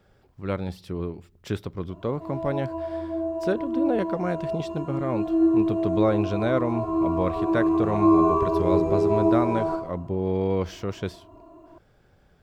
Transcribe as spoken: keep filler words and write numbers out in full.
популярністю в чисто продуктових компаніях. Це людина, яка має технічний бекграунд. Ну, тобто була інженером, або архітектором, або працювала з базами даних, або що щось